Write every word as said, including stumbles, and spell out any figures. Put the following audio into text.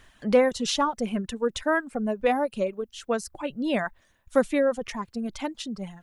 dare to shout to him to return from the barricade, which was quite near, for fear of attracting attention to him.